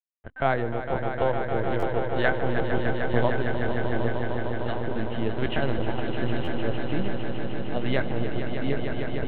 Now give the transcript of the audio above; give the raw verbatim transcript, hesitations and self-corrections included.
Чекаємо того, як вони звичайно, але як вони